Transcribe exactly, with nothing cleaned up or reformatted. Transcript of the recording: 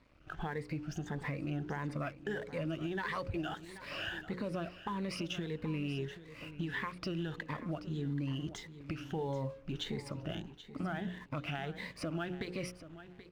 Artist people sometimes hate me, and brands are like, you're not, you're not helping us, because I honestly truly believe you have to look at what you need before you choose something. Right. Okay. So my biggest